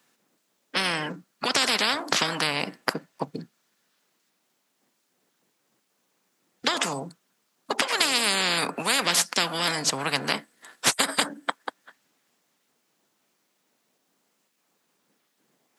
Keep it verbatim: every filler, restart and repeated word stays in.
응, 꼬다리랑 가운데 그 부분. 나도 끝부분이 왜 맛있다고 하는지 모르겠네.